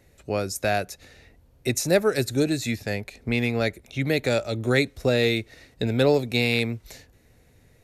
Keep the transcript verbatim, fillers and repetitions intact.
was that it's never as good as you think, meaning like you make a, a great play in the middle of a game,